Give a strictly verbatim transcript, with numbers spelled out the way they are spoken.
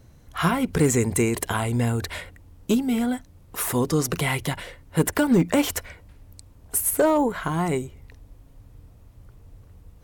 Hij presenteert iMode. E-mailen, foto's bekijken. Het kan nu echt zo high.